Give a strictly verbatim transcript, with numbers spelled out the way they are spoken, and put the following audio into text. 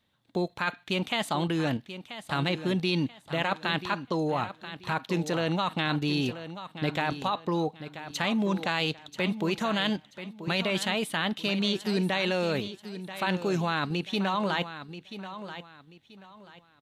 ปลูกผักเพียงแค่สองเดือนทำให้พื้นดินได้รับการพักตัวผักจึงเจริญงอกงามดีในการเพาะปลูกใช้มูลไก่เป็นปุ๋ยเท่านั้นไม่ได้ใช้สารเคมีอื่นใดเลยฟันกุยหวามีพี่น้องหลาย